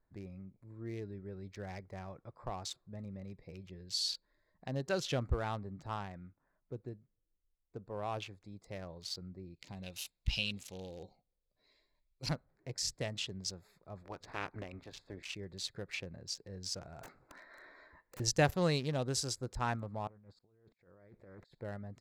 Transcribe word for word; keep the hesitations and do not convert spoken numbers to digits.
being really, really dragged out across many, many pages. And it does jump around in time, but the the barrage of details and the kind of painful extensions of, of what's happening just through sheer description is is uh, is definitely, you know, this is the time of modernist literature, right? They're experimenting